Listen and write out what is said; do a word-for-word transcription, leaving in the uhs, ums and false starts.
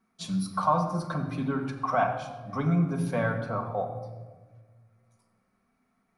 caused the computer to crash, bringing the fair to a halt.